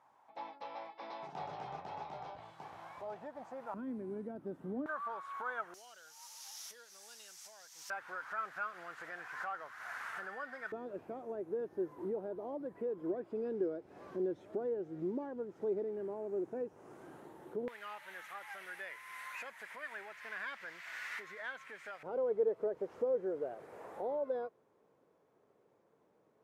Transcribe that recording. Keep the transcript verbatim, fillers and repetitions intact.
Well, as you can see behind me, we've got this wonderful spray of water here at Millennium Park. In fact, we're at Crown Fountain once again in Chicago. And the one thing about a shot like this is you'll have all the kids rushing into it, and the spray is marvelously hitting them all over the face, cooling off in this hot summer day. Subsequently, what's going to happen is you ask yourself, how do I get a correct exposure of that? All that